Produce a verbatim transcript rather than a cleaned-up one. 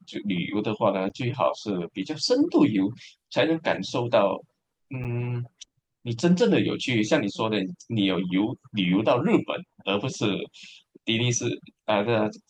就旅游的话呢，最好是比较深度游，才能感受到，嗯，你真正的有趣。像你说的，你有游旅游到日本，而不是迪士尼是啊的